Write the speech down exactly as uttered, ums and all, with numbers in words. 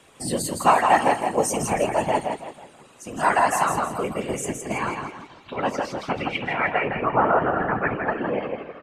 जो सिंघाड़ा है वो सिंघाड़े का है, सिंघाड़ा शाम को भी ले सकते हैं। थोड़ा सा सूखा बीच में आटा लगाना पड़ता है।